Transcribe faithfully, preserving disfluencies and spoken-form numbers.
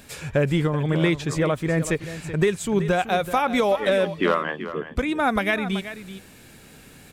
eh, dicono come Lecce sia la Firenze del Sud. Eh, Fabio, eh, prima magari di